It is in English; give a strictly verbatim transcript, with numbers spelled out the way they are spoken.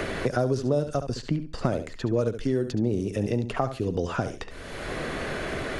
I was led up a steep plank to what appeared to me an incalculable height.